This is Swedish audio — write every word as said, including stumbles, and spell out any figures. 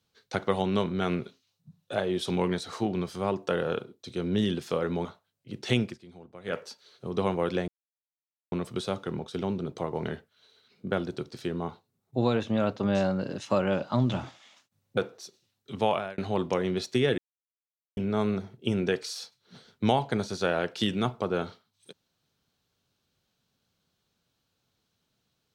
tack vare honom, men är ju som organisation och förvaltare tycker jag mil för många i tänket kring hållbarhet. Och det har han varit länge. Hon får besöka dem också i London ett par gånger. Väldigt duktig firma. Och vad är det som gör att de är före andra? Ett, vad är en hållbar investering? Innan indexmakarna så att säga kidnappade